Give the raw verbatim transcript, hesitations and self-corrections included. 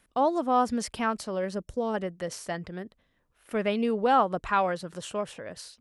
All of Ozma's counselors applauded this sentiment, for they knew well the powers of the sorceress.